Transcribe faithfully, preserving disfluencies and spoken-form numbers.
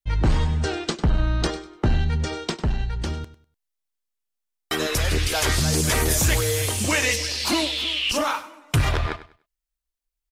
Sick with it, group drop.